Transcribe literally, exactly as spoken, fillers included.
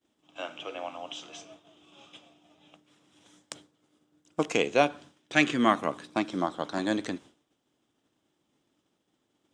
um, to anyone who wants to listen. Okay, that. Thank you, Mark Rock. Thank you, Mark Rock. I'm going to continue.